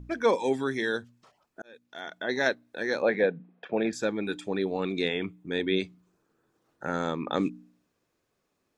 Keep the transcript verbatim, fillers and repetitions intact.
I'm gonna go over here. I, I got I got like a twenty-seven to twenty-one game maybe. Um, I'm